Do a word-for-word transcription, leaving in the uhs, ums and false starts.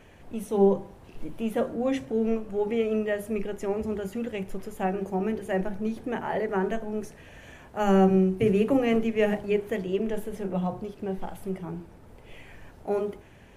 ist so dieser Ursprung, wo wir in das Migrations- und Asylrecht sozusagen kommen, dass einfach nicht mehr alle Wanderungsbewegungen, ähm, die wir jetzt erleben, dass das überhaupt nicht mehr fassen kann. Und